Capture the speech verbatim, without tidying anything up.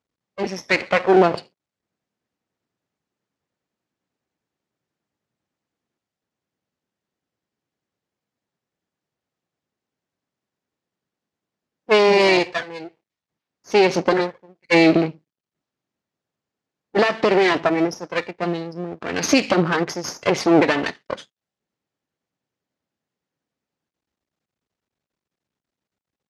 Es espectacular. Eh, también, sí, eso también fue increíble. La Terminal también es otra que también es muy buena. Sí, Tom Hanks es, es un gran actor.